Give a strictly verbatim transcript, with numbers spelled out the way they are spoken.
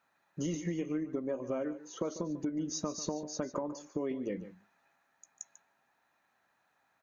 dix-huit rue de Merval, soixante-deux mille cinq cent cinquante Floringen